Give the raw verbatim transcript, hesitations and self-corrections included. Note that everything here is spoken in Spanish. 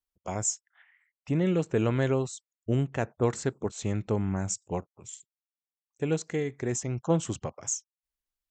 paz, tienen los telómeros un catorce por ciento más cortos que los que crecen con sus papás.